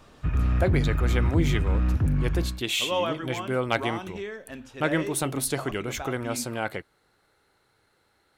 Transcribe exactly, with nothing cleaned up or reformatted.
Tak bych řekl, že můj život je teď těžší, než byl na Gimplu. Na Gimplu jsem prostě chodil do školy, měl jsem nějaké